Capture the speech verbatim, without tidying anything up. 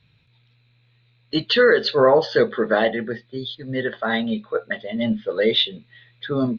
The turrets were also provided with dehumidifying equipment and insulation to